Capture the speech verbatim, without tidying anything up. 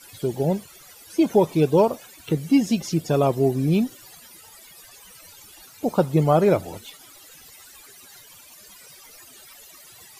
seconde. six fois كيدور كديزيكسيتا لا بوبين وكديماري لا فواتير.